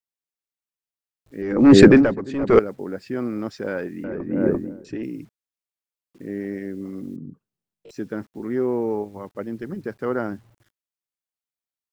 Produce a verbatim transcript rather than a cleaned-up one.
Eh, un setenta por ciento de la población no se ha adherido, ¿sí? Eh, se transcurrió aparentemente hasta ahora